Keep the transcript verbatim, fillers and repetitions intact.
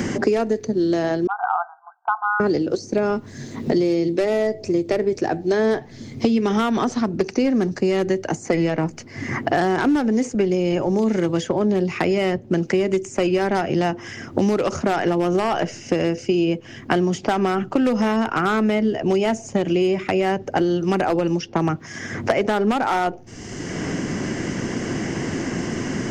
قيادة المرأة للمجتمع، للأسرة، للبيت، لتربية الأبناء، هي مهام أصعب بكتير من قيادة السيارات. أما بالنسبة لأمور وشؤون الحياة من قيادة السيارة إلى أمور أخرى، إلى وظائف في المجتمع، كلها عامل ميسر لحياة المرأة والمجتمع. فإذا المرأة